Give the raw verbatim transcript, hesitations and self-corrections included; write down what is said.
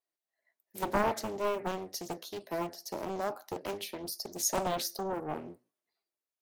The bartender went to the keypad to unlock the entrance to the cellar storeroom.